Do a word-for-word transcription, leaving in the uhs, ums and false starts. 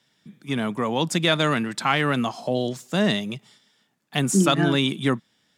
you know, grow old together and retire and the whole thing. And suddenly yeah. you're